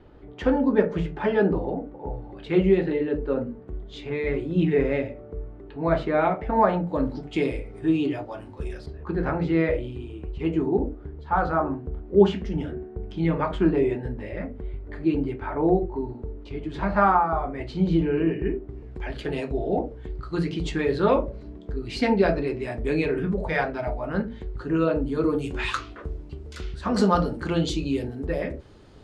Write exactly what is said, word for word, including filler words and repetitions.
천구백구십팔 년도 어, 제주에서 열렸던 제이 회 동아시아 평화인권 국제회의라고 하는 거였어요. 그때 당시에 이 제주 사 삼 오십 주년 기념 학술대회였는데, 그게 이제 바로 그 제주 사 삼의 진실을 밝혀내고 그것에 기초해서 그 희생자들에 대한 명예를 회복해야 한다라고 하는 그런 여론이 막 상승하던 그런 시기였는데,